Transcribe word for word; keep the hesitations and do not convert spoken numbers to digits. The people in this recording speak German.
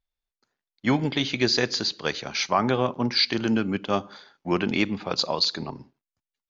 Jugendliche Gesetzesbrecher, Schwangere und stillende Mütter wurden ebenfalls ausgenommen.